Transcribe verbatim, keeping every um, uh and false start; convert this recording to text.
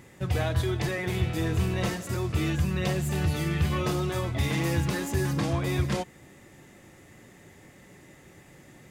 About your daily business, no business as usual, no business is more important.